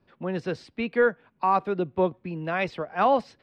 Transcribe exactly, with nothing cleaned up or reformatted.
When is a speaker, author of the book Be Nice or Else,